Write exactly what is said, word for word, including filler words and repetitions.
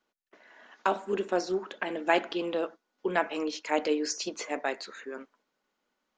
Auch wurde versucht, eine weitgehende Unabhängigkeit der Justiz herbeizuführen.